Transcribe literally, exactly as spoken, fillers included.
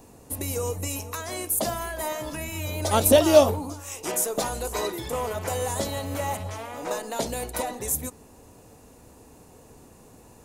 I tell you, it's around the golden throne of the lion, yeah. No man on earth can dispute.